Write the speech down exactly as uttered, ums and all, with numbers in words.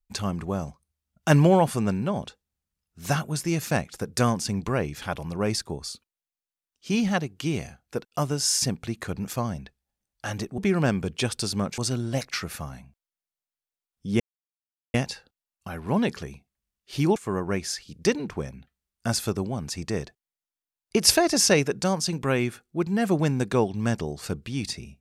timed well. And more often than not, that was the effect that Dancing Brave had on the racecourse. He had a gear that others simply couldn't find, and it will be remembered just as much was electrifying. Yet, ironically, he ought for a race he didn't win as for the ones he did. It's fair to say that Dancing Brave would never win the gold medal for beauty,